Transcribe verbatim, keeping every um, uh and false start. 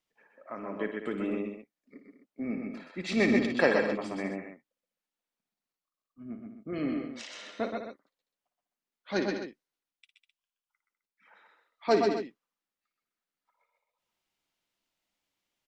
あの、別府に、うん、いちねんにいっかいは行きますね。うん、うん。なはい、はい。